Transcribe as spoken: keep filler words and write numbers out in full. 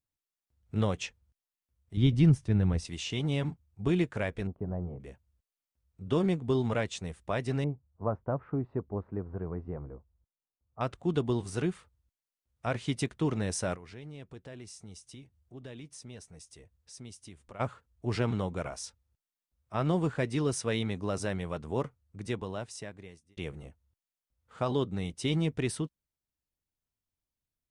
Ночь. Единственным освещением были крапинки на небе. Домик был мрачной впадиной в оставшуюся после взрыва землю. Откуда был взрыв? Архитектурное сооружение пытались снести, удалить с местности, смести в прах уже много раз. Оно выходило своими глазами во двор, где была вся грязь деревни. Холодные тени присутствовали.